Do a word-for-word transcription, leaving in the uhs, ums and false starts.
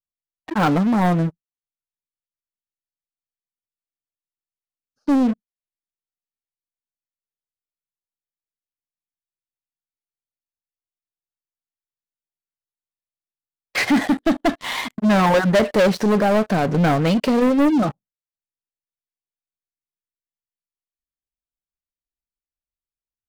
Ah, normal, né? Sim. Não, eu detesto lugar lotado. Não, nem quero ir, não.